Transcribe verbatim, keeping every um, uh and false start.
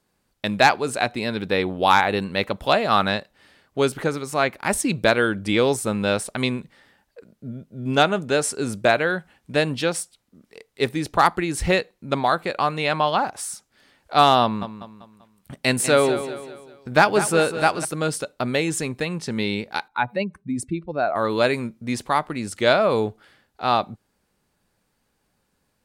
And that was, at the end of the day, why I didn't make a play on it, was because it was like, I see better deals than this. I mean, none of this is better than just if these properties hit the market on the M L S. Um, and so, and so that was that was, the, that was the most amazing thing to me. I, I think these people that are letting these properties go, uh,